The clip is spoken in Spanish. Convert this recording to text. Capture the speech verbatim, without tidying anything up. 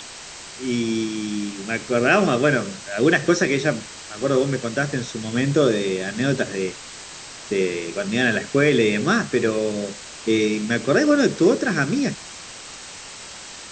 Y me acordamos, bueno, algunas cosas que ella, me acuerdo vos me contaste en su momento de anécdotas de, de cuando iban a la escuela y demás, pero eh, me acordé, bueno, de tus otras amigas